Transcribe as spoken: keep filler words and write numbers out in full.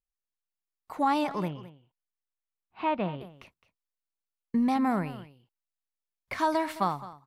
quietly, headache, memory, colorful,